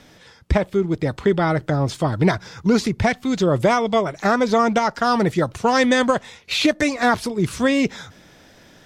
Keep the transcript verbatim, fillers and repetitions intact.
Pet food with their prebiotic balanced fiber. Now, Lucy Pet Foods are available at amazon dot com, and if you're a Prime member, shipping absolutely free.